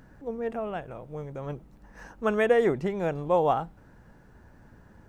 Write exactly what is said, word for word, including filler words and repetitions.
ก็ไม่เท่าไหร่หรอกมึงแต่มันมันไม่ได้อยู่ที่เงินป่ะวะ